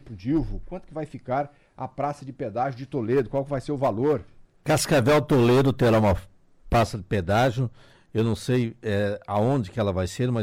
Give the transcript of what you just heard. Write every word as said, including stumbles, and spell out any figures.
Dilvo, quanto que vai ficar a praça de pedágio de Toledo? Qual que vai ser o valor? Cascavel Toledo terá uma praça de pedágio, eu não sei é, aonde que ela vai ser, mas